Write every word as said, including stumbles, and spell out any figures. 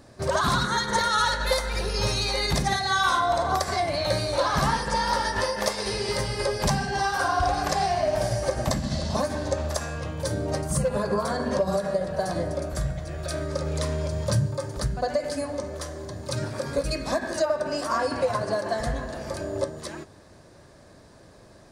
भगवान बहुत डरता है। पता क्यों? क्योंकि भक्त जब अपनी आई पे आ जाता है ना,